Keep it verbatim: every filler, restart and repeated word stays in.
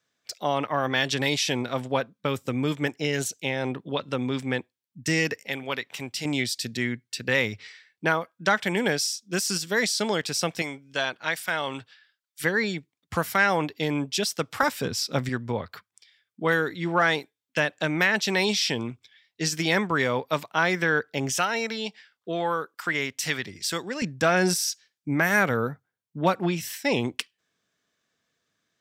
on our imagination of what both the movement is and what the movement did and what it continues to do today. Now, Doctor Nunes, this is very similar to something that I found very profound in just the preface of your book, where you write that imagination is the embryo of either anxiety or creativity. So it really does matter what we think